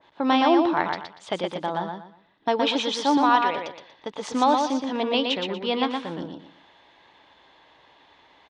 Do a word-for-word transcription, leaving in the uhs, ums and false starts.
For my own part, said Isabella, my wishes are so moderate that the smallest income in nature would be enough for me.